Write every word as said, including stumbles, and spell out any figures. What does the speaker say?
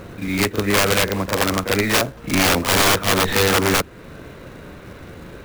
y estos días verá que hemos estado con la mascarilla y aunque no ha dejado de ser obligatorio